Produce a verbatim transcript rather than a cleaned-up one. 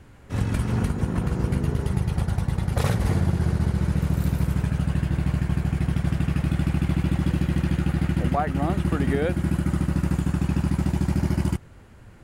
The bike runs pretty good.